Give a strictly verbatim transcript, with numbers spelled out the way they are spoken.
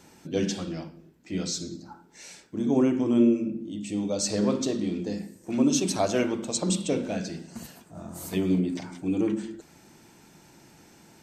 열처녀 비유였습니다. 우리가 오늘 보는 이 비유가 세 번째 비유인데 본문은 십사 절부터 삼십 절까지 어, 내용입니다. 오늘은